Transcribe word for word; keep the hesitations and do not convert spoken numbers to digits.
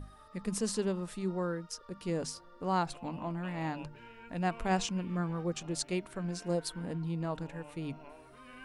It consisted of a few words, a kiss, the last one, on her hand, and that passionate murmur which had escaped from his lips when he knelt at her feet.